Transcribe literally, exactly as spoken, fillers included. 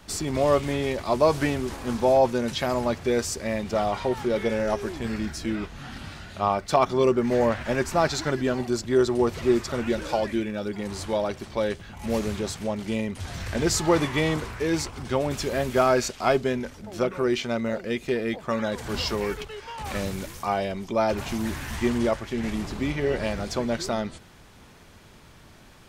see more of me. I love being involved in a channel like this, and uh, hopefully I'll get an opportunity to uh, talk a little bit more. And it's not just going to be on this Gears of War three, it's going to be on Call of Duty and other games as well. I like to play more than just one game. And this is where the game is going to end, guys. I've been The Croatian Nightmare, aka Cronite for short, and I am glad that you gave me the opportunity to be here. And until next time,